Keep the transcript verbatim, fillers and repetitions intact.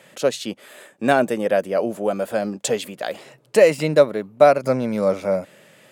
Czości na antenie radia U W M F M. Cześć, witaj. Cześć, dzień dobry. Bardzo mi miło, że